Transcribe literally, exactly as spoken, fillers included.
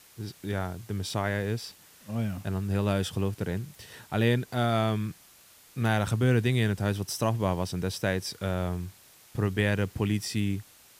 ja, de Messiah is. Oh ja. En dan heel huis gelooft erin. Alleen, um, nou ja, er gebeurden dingen in het huis wat strafbaar was. En destijds um, probeerde politie